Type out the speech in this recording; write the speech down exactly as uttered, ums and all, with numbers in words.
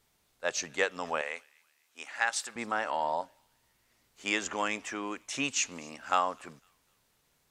that should get in the way. He has to be my all. He is going to teach me how to